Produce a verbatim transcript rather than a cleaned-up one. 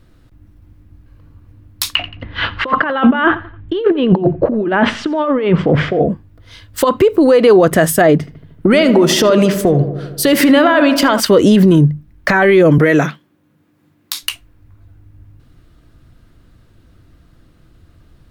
For Calabar, evening go cool as small rain for fall. For people wey dey waterside, rain go surely fall. So if you never reach house for evening, carry umbrella.